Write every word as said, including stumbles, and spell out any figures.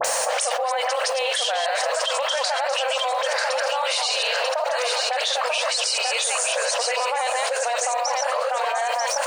co było najtrudniejsze, wygląda na to, że mimo tych trudności i potem dalsze korzyści podejmowania tych wyzwań są tak ogromne,